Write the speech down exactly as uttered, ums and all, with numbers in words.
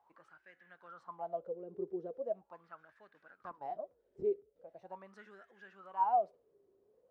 que s'ha fet una cosa semblant al que volem proposar, podem penjar una foto, per exemple. També. No? Sí. Crec que això també ens ajuda, us ajudarà als